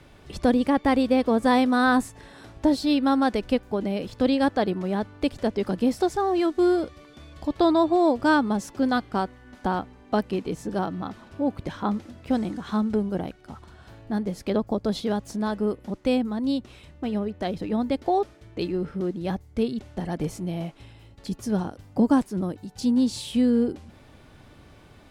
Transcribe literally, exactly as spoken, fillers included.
一人語りでございます。私今まで結構ね一人語りもやってきたというか、ゲストさんを呼ぶことの方がまあ少なかったわけですが、まあ、多くて半去年が半分ぐらいかなんですけど、今年はつなぐをテーマに、まあ、呼びたい人呼んでこうっていう風にやっていったらですね、実はごがつのいち、に週